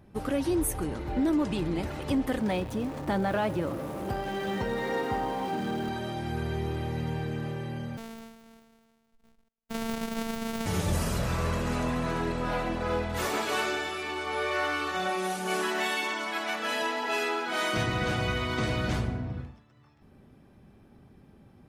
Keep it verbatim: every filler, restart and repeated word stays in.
Українською на мобільних, в інтернеті та на радіо.